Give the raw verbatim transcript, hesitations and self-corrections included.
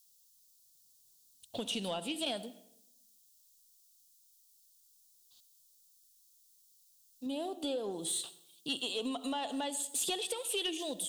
continuar vivendo. Meu Deus. E, e, mas, mas se eles têm um filho juntos,